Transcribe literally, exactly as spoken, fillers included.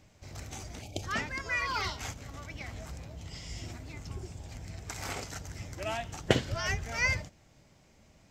Come over here. Come here. Good eye.